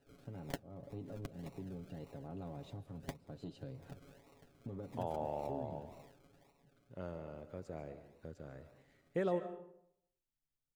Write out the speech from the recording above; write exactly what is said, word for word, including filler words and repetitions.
ขนาดแบบว่าเอ้ยเรามีอันนี้เป็นดวงใจแต่ว่าเราอะชอบฟังเพลงเขาเฉยๆครับเหมือนแบบอ๋อเออเข้าใจเข้าใจเฮ้ยเรา